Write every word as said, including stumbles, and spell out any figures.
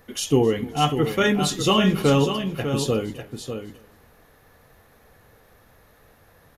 Storing after a famous Seinfeld episode. episode.